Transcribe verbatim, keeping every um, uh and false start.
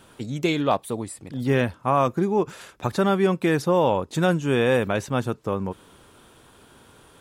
이 대 일로 앞서고 있습니다. 예. 아, 그리고 박찬하 위원께서 지난주에 말씀하셨던 뭐